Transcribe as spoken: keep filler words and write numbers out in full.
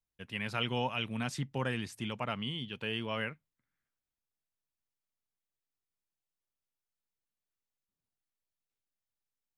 ¿Ya tienes algo, alguna así por el estilo para mí? Y yo te digo, a ver.